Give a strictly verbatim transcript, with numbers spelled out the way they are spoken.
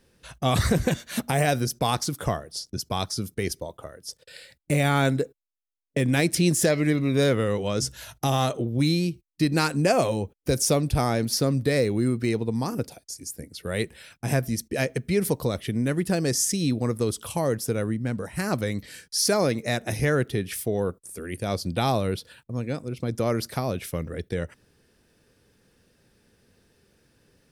Uh, I had this box of cards, this box of baseball cards. And in nineteen seventy, whatever it was, uh, we did not know that sometime, someday, we would be able to monetize these things, right? I have these a beautiful collection, and every time I see one of those cards that I remember having selling at a Heritage for thirty thousand dollars, I'm like, oh, there's my daughter's college fund right there.